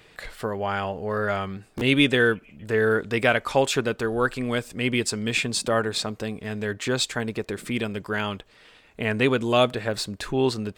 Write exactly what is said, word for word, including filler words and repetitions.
for a while, or um, maybe they're they're they got a culture that they're working with. Maybe it's a mission start or something, and they're just trying to get their feet on the ground. And they would love to have some tools in the